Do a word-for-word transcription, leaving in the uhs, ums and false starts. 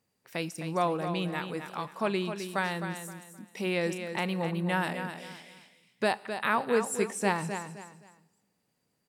facing role. I mean that with our colleagues, friends, peers, anyone we know. But outward success